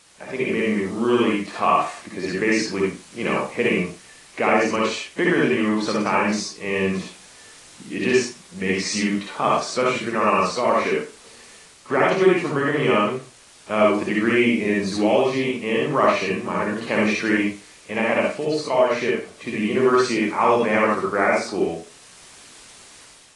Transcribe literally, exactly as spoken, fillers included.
I think it made me really tough because you're basically, you know, hitting guys much bigger than you sometimes, and it just makes you tough, especially if you're not on a scholarship. Graduated from Brigham Young uh, with a degree in zoology and Russian, minor in chemistry, and I had a full scholarship to the University of Alabama for grad school.